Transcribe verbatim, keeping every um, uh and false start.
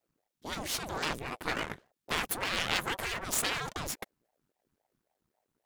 You should have your car. That's why every car we sell is